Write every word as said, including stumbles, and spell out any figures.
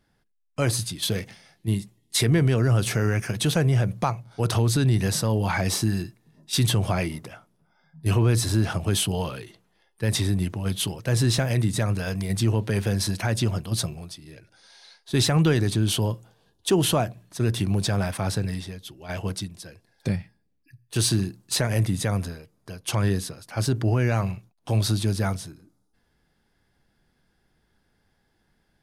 二十几岁，你前面没有任何 track record， 就算你很棒，我投资你的时候我还是心存怀疑的，你会不会只是很会说而已，但其实你不会做。但是像 Andy 这样的年纪或辈分是他已经有很多成功经验了，所以相对的就是说，就算这个题目将来发生了一些阻碍或竞争，对，就是像 Andy 这样的的创业者，他是不会让公司就这样子